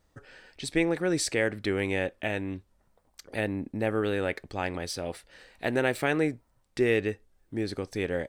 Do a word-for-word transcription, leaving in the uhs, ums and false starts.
just being like really scared of doing it and and never really like applying myself. And then I finally did musical theater,